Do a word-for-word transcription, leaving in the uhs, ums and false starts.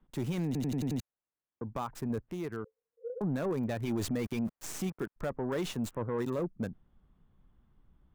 to him a box in the theater, knowing that he was making secret preparations for her elopement.